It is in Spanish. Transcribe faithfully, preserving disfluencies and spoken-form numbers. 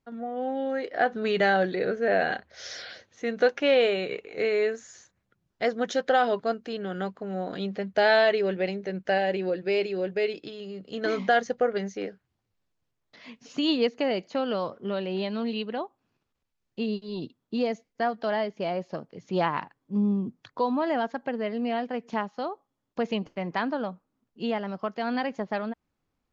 Muy admirable, o sea, siento que es, es mucho trabajo continuo, ¿no? Como intentar y volver a intentar y volver y volver y, y, y no darse por vencido. Sí, y es que de hecho lo, lo leí en un libro y, y esta autora decía eso, decía, mm, ¿cómo le vas a perder el miedo al rechazo? Pues intentándolo. Y a lo mejor te van a rechazar